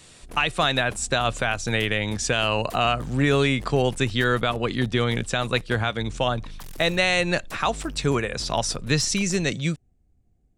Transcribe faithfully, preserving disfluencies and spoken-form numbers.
I find that stuff fascinating. So uh, really cool to hear about what you're doing. It sounds like you're having fun. And then how fortuitous also this season that you